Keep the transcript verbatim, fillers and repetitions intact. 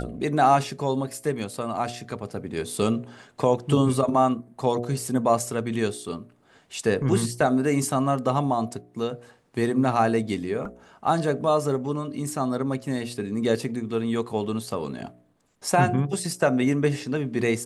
Birine aşık olmak istemiyorsan aşkı kapatabiliyorsun. Hı Korktuğun hı. zaman korku hissini bastırabiliyorsun. İşte Hı bu hı. sistemde de insanlar daha mantıklı, verimli hale geliyor. Ancak bazıları bunun insanları makineleştirdiğini, gerçek duyguların yok olduğunu savunuyor. Hı Sen hı. bu sistemde yirmi beş yaşında bir bireysin.